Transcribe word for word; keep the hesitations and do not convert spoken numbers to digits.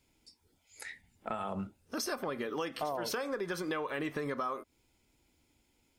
Um, That's definitely good. Like, oh. for saying that he doesn't know anything about